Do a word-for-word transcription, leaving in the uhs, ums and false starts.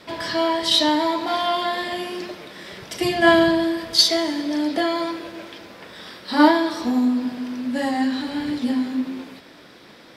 השמיים, תפילת של אדם, החול והים.